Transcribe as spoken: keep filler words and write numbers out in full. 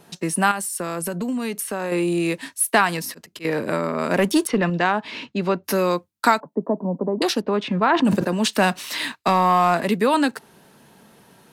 из нас э, задумается и станет все-таки э, родителем, да, и вот э, как ты к этому подойдешь, это очень важно, потому что э, ребенок